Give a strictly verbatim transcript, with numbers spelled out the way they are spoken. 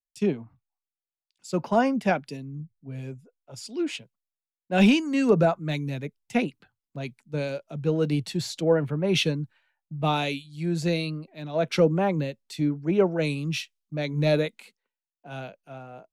too. So Klein tapped in with a solution. Now, he knew about magnetic tape, like the ability to store information by using an electromagnet to rearrange magnetic uh, uh,